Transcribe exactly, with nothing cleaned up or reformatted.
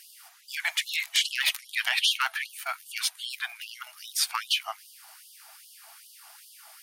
Irgendwie schlecht Rechtschreibhilfe, fast jeder Nehmen ließ falsch an.